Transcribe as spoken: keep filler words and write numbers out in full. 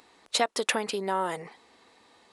Chapter twenty-nine.